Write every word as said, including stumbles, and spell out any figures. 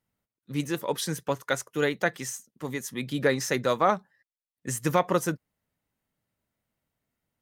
widzę w Options Podcast, która i tak jest, powiedzmy, giga inside'owa, z dwa procent